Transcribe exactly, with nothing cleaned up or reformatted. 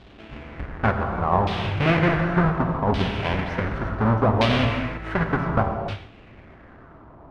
As of now, more than seven thousand farm census data are running satisfied.